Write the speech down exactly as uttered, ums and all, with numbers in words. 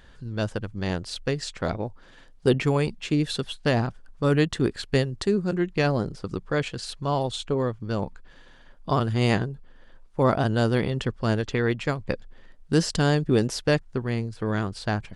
method of manned space travel, the Joint Chiefs of Staff voted to expend two hundred gallons of the precious small store of milk on hand for another interplanetary junket, this time to inspect the rings around Saturn.